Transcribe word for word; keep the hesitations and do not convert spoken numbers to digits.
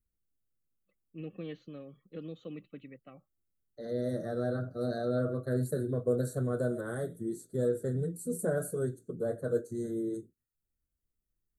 Não conheço, não. Eu não sou muito fã de metal. É, ela era, ela, ela era vocalista de uma banda chamada Nightwish, que fez muito sucesso, aí, tipo, década de